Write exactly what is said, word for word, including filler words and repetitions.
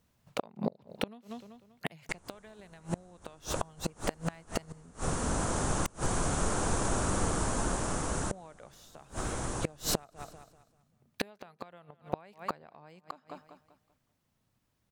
on muuttunut. Ehkä todellinen muutos on sitten näiden muodossa, jossa työltä on kadonnut paikka ja aika.